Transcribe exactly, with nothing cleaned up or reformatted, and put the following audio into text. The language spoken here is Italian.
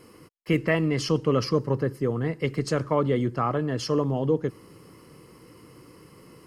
che tenne sotto la sua protezione e che cercò di aiutare nel solo modo che